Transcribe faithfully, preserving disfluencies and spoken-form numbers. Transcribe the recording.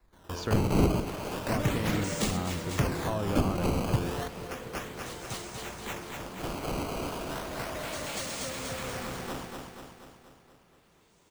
certain blockchain, um, so like Polygon and